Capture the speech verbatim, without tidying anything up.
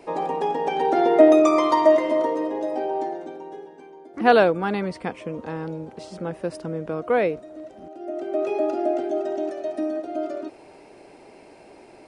Hello, my name is Katrin and this is my first time in Belgrade.